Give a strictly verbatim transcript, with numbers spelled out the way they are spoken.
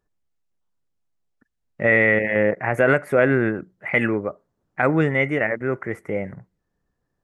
أه هسألك سؤال حلو بقى. أول نادي لعب له كريستيانو.